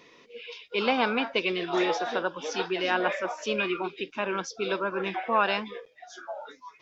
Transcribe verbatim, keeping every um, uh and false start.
E lei ammette che nel buio sia stata possibile all'assassino di conficcare uno spillo proprio nel cuore?